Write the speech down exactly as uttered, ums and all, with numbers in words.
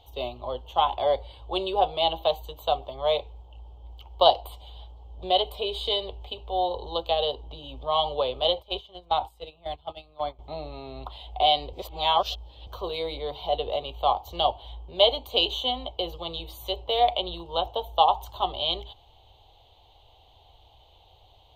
or try, or when you have manifested something, right? But meditation, people look at it the wrong way. Meditation is not sitting here and humming and going, mm, and clear your head of any thoughts. No, meditation is when you sit there and you let the thoughts come in.